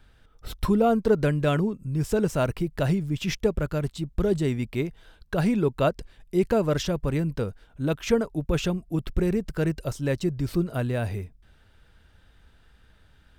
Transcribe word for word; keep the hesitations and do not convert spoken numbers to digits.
स्थूलांत्रदंडाणु निसलसारखी काही विशिष्ट प्रकारची प्रजैविके काही लोकात एका वर्षापर्यंत लक्षण उपशम उत्प्रेरित करीत असल्याचे दिसून आले आहे.